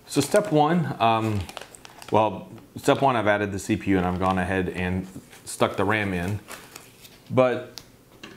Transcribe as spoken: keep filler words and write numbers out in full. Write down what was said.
So step one, um, well, step one, I've added the C P U and I've gone ahead and stuck the RAM in. But